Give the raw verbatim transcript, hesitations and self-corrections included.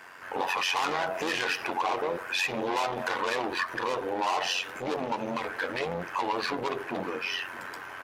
La façana és estucada simulant carreus regulars i amb emmarcament a les obertures.